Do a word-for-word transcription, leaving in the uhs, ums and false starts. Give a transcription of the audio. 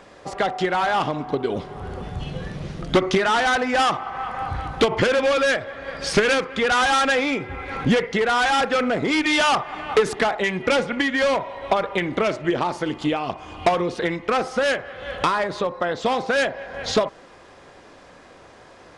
इसका किराया हमको दो। तो किराया लिया, तो फिर बोले सिर्फ किराया नहीं, ये किराया जो नहीं दिया इसका इंटरेस्ट भी दियो और इंटरेस्ट भी हासिल किया, और उस इंटरेस्ट से आए सो पैसों से सब